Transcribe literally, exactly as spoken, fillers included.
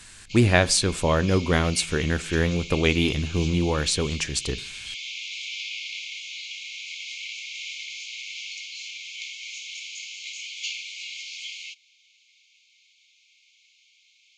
We have so far no grounds for interfering with the lady in whom you are so interested.